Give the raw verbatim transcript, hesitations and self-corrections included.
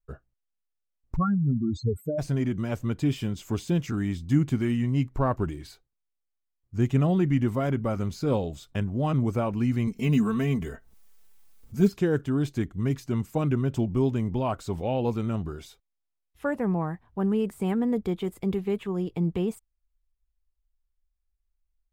Prime numbers have fascinated mathematicians for centuries due to their unique properties. They can only be divided by themselves and won without leaving any remainder. This characteristic makes them fundamental building blocks of all other numbers. Furthermore, when we examine the digits individually in base